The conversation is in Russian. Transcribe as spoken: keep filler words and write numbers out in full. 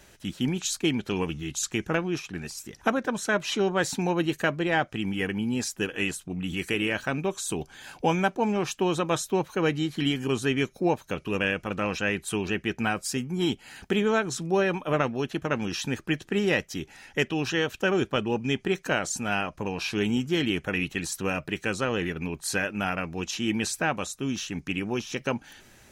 химической и металлургической промышленности. Об этом сообщил восьмого декабря премьер-министр Республики Корея Хан Док-су. Он напомнил, что забастовка водителей грузовиков, которая продолжается уже пятнадцать дней, привела к сбоям в работе промышленных предприятий. Это уже второй подобный приказ. На прошлой неделе правительство приказало вернуться на рабочие места бастующим перевозчикам